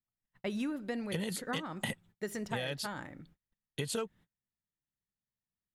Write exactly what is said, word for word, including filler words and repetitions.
Uh, you have been with Trump it, this entire yeah, it's, time. It's okay.